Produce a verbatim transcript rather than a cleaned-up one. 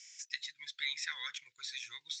ter tido uma experiência ótima com esses jogos.